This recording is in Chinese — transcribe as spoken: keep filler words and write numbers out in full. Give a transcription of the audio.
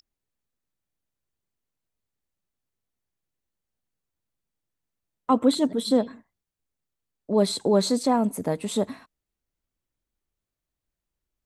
哦，不是不是，我是我是这样子的，就是